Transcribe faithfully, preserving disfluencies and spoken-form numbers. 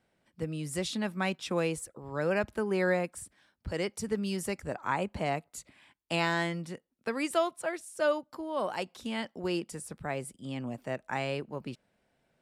The musician of my choice wrote up the lyrics, put it to the music that I picked, and the results are so cool. I can't wait to surprise Ian with it. I will be